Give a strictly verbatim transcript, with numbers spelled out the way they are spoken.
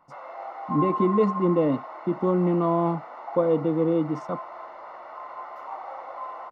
ndeki lesdi nde ki tolnino ko e degré ji sappo